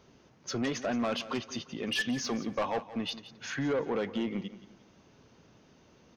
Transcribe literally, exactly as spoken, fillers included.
Zunächst einmal spricht sich die Entschließung überhaupt nicht für oder gegen die